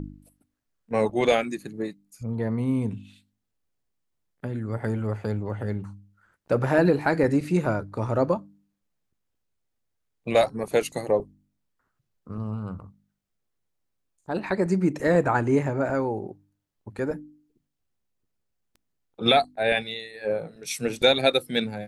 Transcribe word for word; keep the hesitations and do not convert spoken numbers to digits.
موجودة عندي في البيت. جميل. حلو حلو حلو حلو. طب هل الحاجة دي فيها كهرباء؟ لا، ما فيهاش كهرباء. مم. هل الحاجة دي بيتقعد عليها بقى و... وكده؟ لا يعني، آه، مش مش ده الهدف منها